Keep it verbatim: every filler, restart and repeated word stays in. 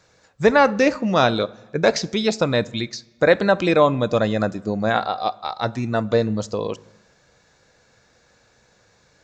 Δεν αντέχουμε άλλο. Εντάξει, πήγε στο Netflix. Πρέπει να πληρώνουμε τώρα για να τη δούμε, α, α, α, αντί να μπαίνουμε στο...